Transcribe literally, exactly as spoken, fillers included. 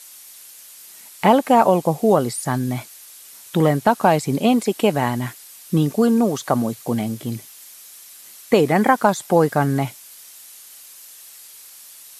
Älkää olko huolissanne. Tulen takaisin ensi keväänä, niin kuin Nuuskamuikkunenkin. Teidän rakas poikanne